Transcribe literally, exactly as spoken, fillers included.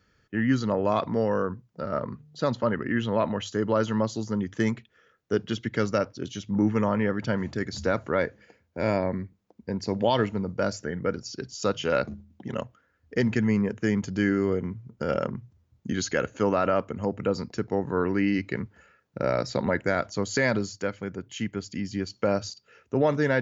you're using a lot more, um, sounds funny, but you're using a lot more stabilizer muscles than you think, that just because that is just moving on you every time you take a step, right? Um, and so water's been the best thing, but it's it's such a, you know, inconvenient thing to do, and um, you just got to fill that up and hope it doesn't tip over or leak and uh, something like that. So sand is definitely the cheapest, easiest, best. The one thing I